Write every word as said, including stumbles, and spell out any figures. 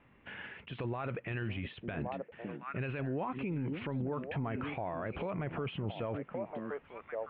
Just a lot of energy spent. And as I'm walking from work to my car, I pull out my personal cell phone